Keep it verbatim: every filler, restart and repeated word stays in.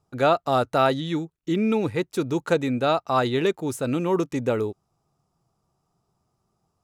ಆಗ ಆ ತಾಯಿಯು ಇನ್ನೂ ಹೆಚ್ಚು ದುಃಖದಿಂದ ಆ ಎಳೆಕೂಸನ್ನು ನೋಡುತ್ತಿದ್ದಳು.